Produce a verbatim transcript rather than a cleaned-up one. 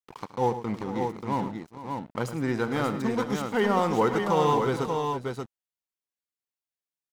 가까웠던 기억이 있어서 말씀드리자면 천구백구십팔 년 월드컵에서